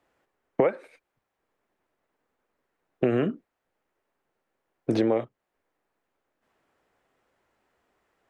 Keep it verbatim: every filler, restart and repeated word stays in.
Ouais? Mmh mh. Dis-moi.